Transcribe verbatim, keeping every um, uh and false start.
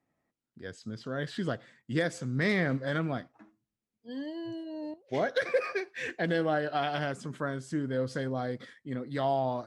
Yes, Miss Rice. She's like, yes, ma'am. And I'm like, mm. what? And then like I had some friends too. They'll say like, you know, y'all